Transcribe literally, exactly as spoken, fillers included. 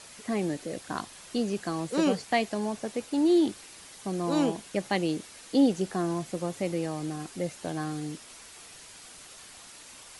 タイムというかいい時間を過ごしたいと思った時に、うん、その、うん、やっぱりいい時間を過ごせるようなレストラン